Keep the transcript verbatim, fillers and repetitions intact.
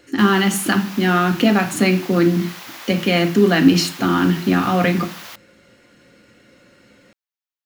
äänessä ja kevät sen kuin tekee tulemistaan ja aurinko